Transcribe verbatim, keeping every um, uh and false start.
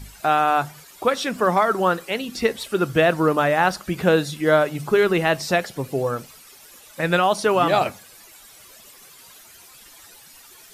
Uh, question for Hard One. Any tips for the bedroom? I ask because you're, uh, you've clearly had sex before. And then also... Um, yeah.